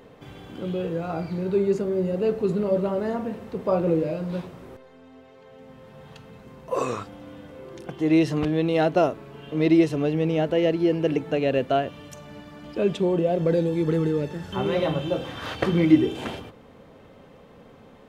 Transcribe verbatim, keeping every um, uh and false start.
अबे यार मेरे तो ये समझ नहीं आता, कुछ दिन और रहना है यहाँ पे तो पागल हो जाएगा अंदर। तेरी ये समझ में नहीं आता, मेरी ये समझ में नहीं आता यार, ये अंदर लिखता क्या रहता है। चल छोड़ यार, बड़े लोग ही बड़ी बड़ी बातें। हमें क्या मतलब, तू बीड़ी दे।